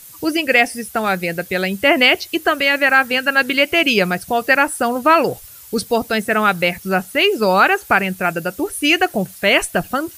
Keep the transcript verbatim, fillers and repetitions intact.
Os ingressos estão à venda pela internet e também haverá venda na bilheteria, mas com alteração no valor. Os portões serão abertos às seis horas para a entrada da torcida, com festa, fanfare